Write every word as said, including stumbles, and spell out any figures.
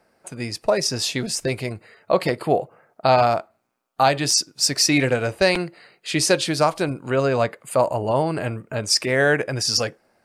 to these places, she was thinking, okay, cool. Uh, I just succeeded at a thing. She said she was often really like felt alone and, and scared. And this is like